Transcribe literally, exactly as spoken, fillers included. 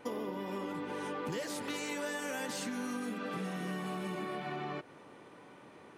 Place me where I should be.